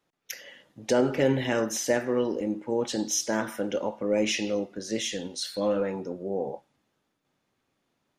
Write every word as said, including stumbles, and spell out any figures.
Duncan held several important staff and operational positions following the war.